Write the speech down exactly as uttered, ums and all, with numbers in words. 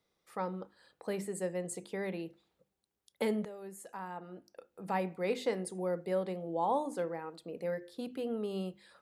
from places of insecurity. And those um, vibrations were building walls around me. They were keeping me